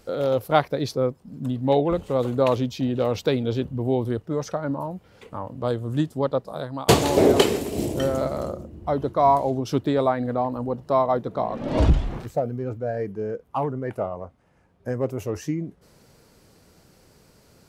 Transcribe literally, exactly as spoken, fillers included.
Uh, vrachten is dat niet mogelijk. Zoals u daar ziet, zie je daar een steen, daar zit bijvoorbeeld weer peurschuim aan. Nou, bij Vervliet wordt dat eigenlijk maar allemaal weer uh, uit elkaar over een sorteerlijn gedaan en wordt het daar uit elkaar gedaan. We staan inmiddels bij de oude metalen. En wat we zo zien